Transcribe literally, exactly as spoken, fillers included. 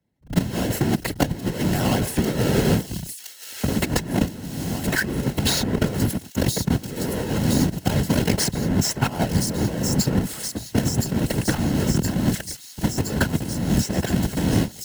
I think right now I feel my creeps. I've experienced eyes, experienced